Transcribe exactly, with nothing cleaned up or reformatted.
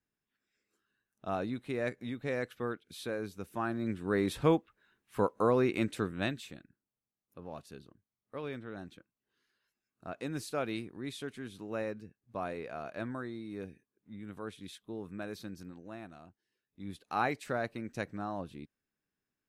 Uh, U K U K expert says the findings raise hope for early intervention of autism. Early intervention. Uh, in the study, researchers led by uh, Emory uh, University School of Medicine's in Atlanta used eye tracking technology